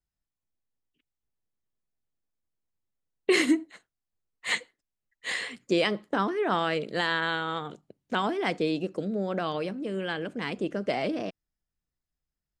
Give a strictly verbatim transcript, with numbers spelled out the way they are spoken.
Chị ăn tối rồi, là tối là chị cũng mua đồ giống như là lúc nãy chị có kể